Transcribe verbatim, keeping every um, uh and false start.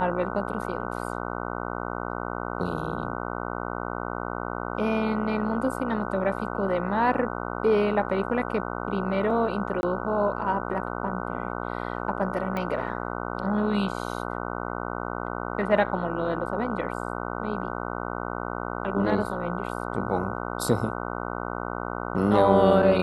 Marvel cuatrocientos. Y en el mundo cinematográfico de Marvel, eh, la película que primero introdujo a Black Panther, a Pantera Negra. Uy, que será como lo de los Avengers, maybe. Alguna de los Avengers. Supongo. Sí. No. Ay,